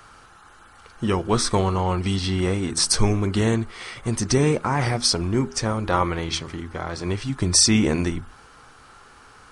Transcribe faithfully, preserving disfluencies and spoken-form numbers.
Yo, what's going on, V G A? It's Toom again, and today I have some Nuketown domination for you guys. And if you can see in the